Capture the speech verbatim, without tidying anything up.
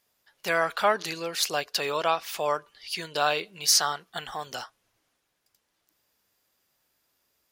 There are car dealers like Toyota, Ford, Hyundai, Nissan and Honda.